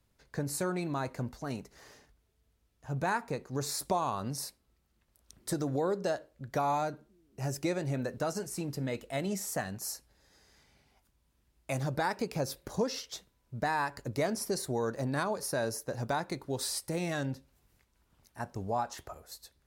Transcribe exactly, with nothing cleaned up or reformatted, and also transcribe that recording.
concerning my complaint. Habakkuk responds to the word that God has given him that doesn't seem to make any sense. And Habakkuk has pushed back against this word, and now it says that Habakkuk will stand at the watchpost.